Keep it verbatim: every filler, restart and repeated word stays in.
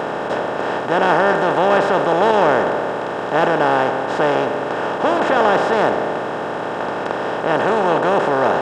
Then I heard the voice of the Lord, Adonai, saying, Whom shall I send? And who will go for us?